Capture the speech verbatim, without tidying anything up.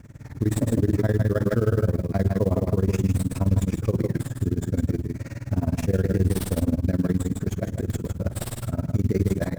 recently retired director of Idaho Operations, Thomas Jacoby, who is going to uh, share his uh, memories and perspectives with us. Uh, he dates back